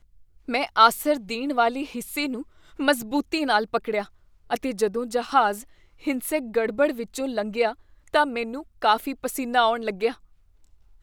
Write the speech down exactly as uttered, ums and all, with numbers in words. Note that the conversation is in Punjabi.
ਮੈਂ ਆਸਰ ਦੇਣ ਵਾਲੇ ਹਿੱਸੇ ਨੂੰ ਮਜ਼ਬੂਤੀ ਨਾਲ ਪਕੜਿਆ ਅਤੇ ਜਦੋਂ ਜਹਾਜ਼ ਹਿੰਸਕ ਗੜਬੜ ਵਿੱਚੋਂ ਲੰਘਿਆ ਤਾਂ ਮੈਨੂੰ ਕਾਫ਼ੀ ਪਸੀਨਾ ਆਉਣ ਲੱਗਿਆ।